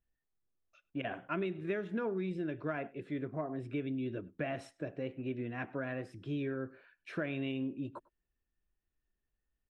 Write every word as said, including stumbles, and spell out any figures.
Yeah, I mean, there's no reason to gripe if your department is giving you the best that they can give you in apparatus, gear, training,